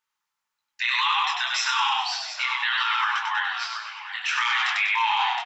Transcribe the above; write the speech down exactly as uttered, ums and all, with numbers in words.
They locked themselves in their laboratories and tried to be bold.